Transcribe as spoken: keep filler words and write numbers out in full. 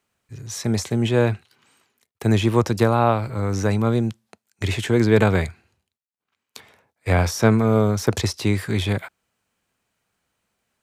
si myslím, že ten život dělá eh, zajímavým, když je člověk zvědavý. Já jsem eh, se přistihl, že